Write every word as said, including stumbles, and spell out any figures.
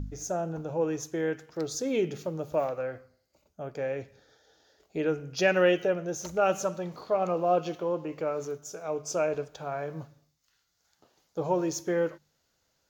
the Son and the Holy Spirit proceed from the Father. Okay? He doesn't generate them, and this is not something chronological because it's outside of time. The Holy Spirit